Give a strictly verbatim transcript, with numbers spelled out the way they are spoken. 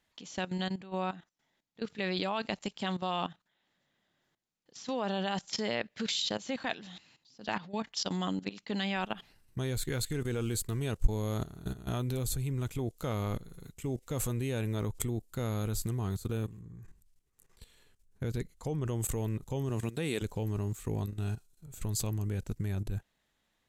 i sömnen, då upplever jag att det kan vara svårare att pusha sig själv så där hårt som man vill kunna göra. Men jag skulle, jag skulle vilja lyssna mer på, ja, det är så himla kloka kloka funderingar och kloka resonemang, så det, jag vet inte, kommer de från kommer de från dig eller kommer de från från samarbetet med